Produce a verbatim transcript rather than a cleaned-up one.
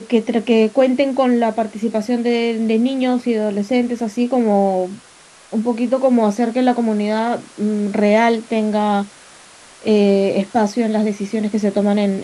que, tra- que cuenten con la participación de, de niños y adolescentes, así como un poquito como hacer que la comunidad mm, real tenga eh, espacio en las decisiones que se toman en,